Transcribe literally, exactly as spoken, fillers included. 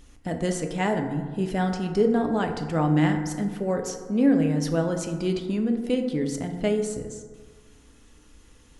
At this academy, he found he did not like to draw maps and forts nearly as well as he did human figures and faces.